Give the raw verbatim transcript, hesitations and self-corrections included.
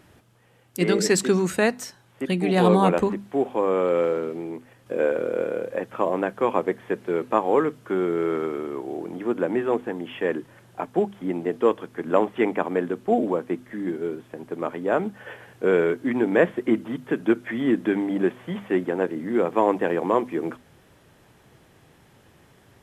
Et, et donc c'est ce que vous faites régulièrement pour, euh, voilà, à Pau? C'est pour euh, euh, être en accord avec cette parole que, au niveau de la maison Saint-Michel à Pau, qui n'est d'autre que de l'ancien Carmel de Pau, où a vécu euh, Sainte Marianne, euh, une messe est dite depuis deux mille six, et il y en avait eu avant, antérieurement, puis un